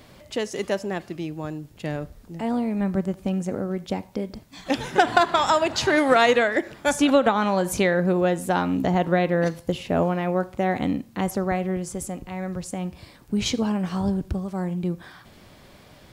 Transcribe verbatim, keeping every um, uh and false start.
Just, it doesn't have to be one joke. No. I only remember the things that were rejected. I'm a true writer. Steve O'Donnell is here, who was um, the head writer of the show when I worked there. And as a writer's assistant, I remember saying, we should go out on Hollywood Boulevard and do